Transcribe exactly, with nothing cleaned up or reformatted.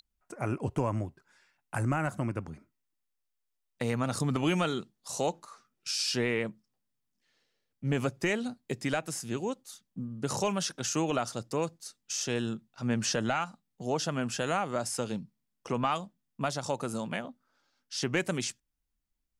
על אותו עמוד. על מה אנחנו מדברים? אנחנו מדברים על חוק שמבטל את עילת הסבירות בכל מה שקשור להחלטות של הממשלה, ראש הממשלה והשרים. כלומר, מה שהחוק הזה אומר, שבית המשפט